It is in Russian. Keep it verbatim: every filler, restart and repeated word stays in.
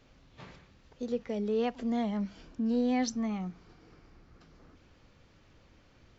великолепная нежная